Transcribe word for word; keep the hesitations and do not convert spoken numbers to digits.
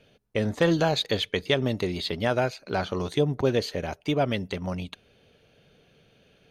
En celdas especialmente diseñadas, la solución puede ser activamente monitoreada.